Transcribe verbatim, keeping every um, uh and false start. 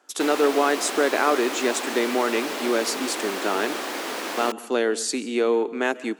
Another widespread outage yesterday morning, U S Eastern Time. Cloudflare's C E O Matthew